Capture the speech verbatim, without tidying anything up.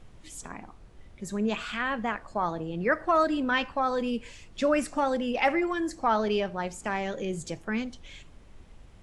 style. Because when you have that quality, and your quality, my quality, Joy's quality, everyone's quality of lifestyle is different.